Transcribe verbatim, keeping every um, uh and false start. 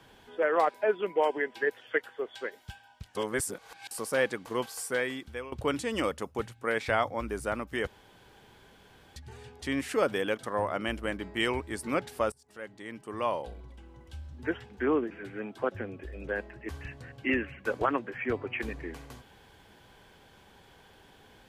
Say, right, as Zimbabweans, let's fix this thing. So this society groups say they will continue to put pressure on the ZANU-P F to ensure the electoral amendment bill is not fast-tracked into law. This bill is important in that it is the, one of the few opportunities